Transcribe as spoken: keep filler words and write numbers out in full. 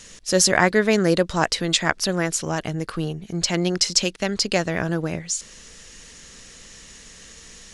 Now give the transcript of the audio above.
So Sir Agravaine laid a plot to entrap Sir Launcelot and the Queen, intending to take them together unawares.